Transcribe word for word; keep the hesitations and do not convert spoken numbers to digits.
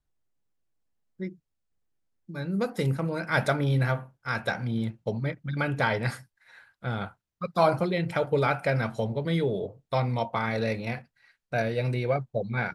เหมือนวัดสินคำนวณอาจจะมีนะครับอาจจะมีผมไม่ไม่มั่นใจนะอ่าเพราะตอนเขาเรียนแคลคูลัสกันอ่ะผมก็ไม่อยู่ตอนมปลายอะไรอย่างเงี้ยแต่ยังดีว่าผมอ่ะ